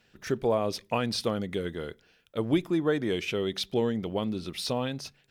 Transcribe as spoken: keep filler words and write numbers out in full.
Triple R's Einstein A Go-Go, a weekly radio show exploring the wonders of science,